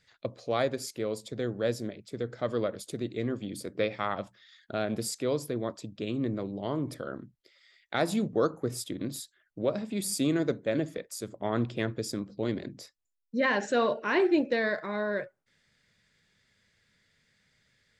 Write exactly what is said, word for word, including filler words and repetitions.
apply the skills to their resume, to their cover letters, to the interviews that they have, uh, and the skills they want to gain in the long term. As you work with students, what have you seen are the benefits of on-campus employment? Yeah, so I think there are